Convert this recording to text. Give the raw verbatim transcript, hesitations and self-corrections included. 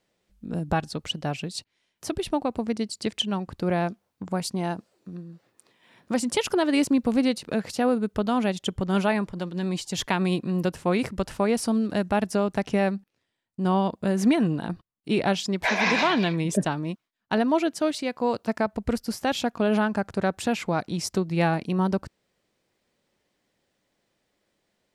bardzo przydarzyć. Co byś mogła powiedzieć dziewczynom, które właśnie... Właśnie ciężko nawet jest mi powiedzieć, chciałyby podążać, czy podążają podobnymi ścieżkami do twoich, bo twoje są bardzo takie no, zmienne i aż nieprzewidywalne miejscami. Ale może coś jako taka po prostu starsza koleżanka, która przeszła i studia, i ma doktorat,